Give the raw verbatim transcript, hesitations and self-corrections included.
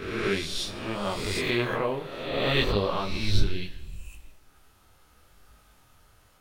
race uh, the aero a little uneasily.